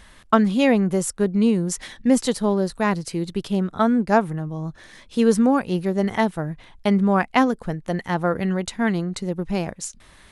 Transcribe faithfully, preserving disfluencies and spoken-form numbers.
On hearing this good news, Mister Toller's gratitude became ungovernable. He was more eager than ever, and more eloquent than ever in returning to the repairs.